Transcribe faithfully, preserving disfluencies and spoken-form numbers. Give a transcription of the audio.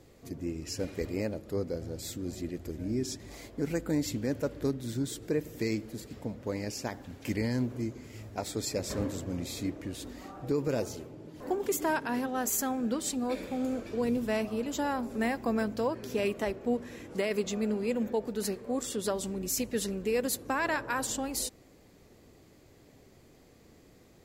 De Santa Helena, todas as suas diretorias, e o reconhecimento a todos os prefeitos que compõem essa grande associação dos municípios do Brasil. Como que está a relação do senhor com o N V R? Ele já né, comentou que a Itaipu deve diminuir um pouco dos recursos aos municípios lindeiros para ações